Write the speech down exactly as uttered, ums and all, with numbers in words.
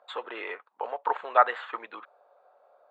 sobre... Vamos aprofundar desse filme do